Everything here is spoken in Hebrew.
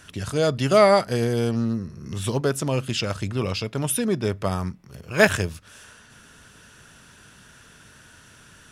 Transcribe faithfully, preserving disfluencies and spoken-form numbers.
כי אחרי הדירה, זו בעצם הרכישה הכי גדולה שאתם עושים מדי פעם, רכב.